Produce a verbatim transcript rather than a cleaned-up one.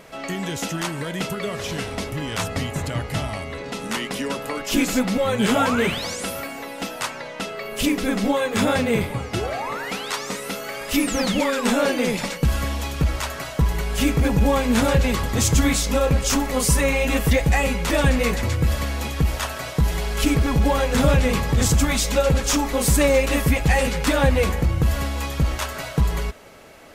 Industry Ready Production, P S Beats dot com. Make your purchase. Keep it one hundred. Keep it one hundred. Keep it one hundred. Keep it one hundred. The streets know the truth, don't say it if you ain't done it. Keep it one hundred. The streets know the truth, don't say it if you ain't done it.